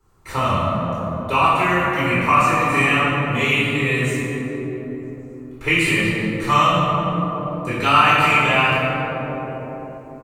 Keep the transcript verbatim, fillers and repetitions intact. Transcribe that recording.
Come. Doctor giving prostate exam made his patient come. The guy came back